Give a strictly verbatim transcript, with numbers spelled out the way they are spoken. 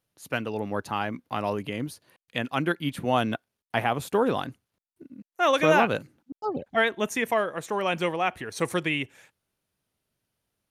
spend a little more time on all the games. And under each one, I have a storyline. Oh, look so at I that. Love it. I love it. All right, let's see if our, our storylines overlap here. So for the